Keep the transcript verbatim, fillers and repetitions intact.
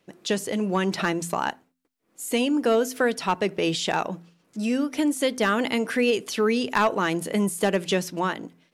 just in one time slot. Same goes for a topic-based show. You can sit down and create three outlines instead of just one.